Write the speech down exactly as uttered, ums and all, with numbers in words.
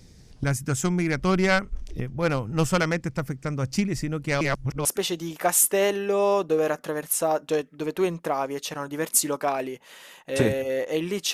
La situazione migratoria, eh, bueno, non solamente sta affettando a Chile, sino che ha una specie di castello dove era attraversato, dove, dove tu entravi e c'erano diversi locali, eh, sì. E lì